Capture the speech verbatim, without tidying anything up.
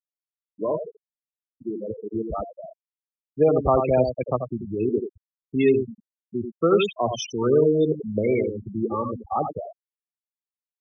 Well, you know, today on the podcast, I talked to David. He is the first Australian man to be on the podcast.